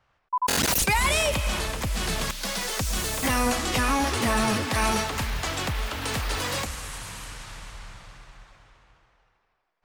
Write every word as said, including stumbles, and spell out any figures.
Ready? No, no, no, no.